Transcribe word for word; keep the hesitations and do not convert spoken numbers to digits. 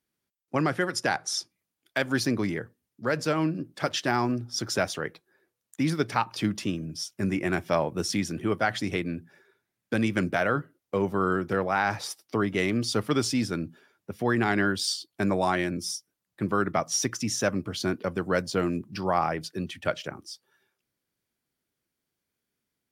One of my favorite stats every single year, red zone touchdown success rate. These are the top two teams in the N F L this season who have actually, Hayden, been even better over their last three games. So for the season, the 49ers and the Lions convert about sixty-seven percent of the red zone drives into touchdowns.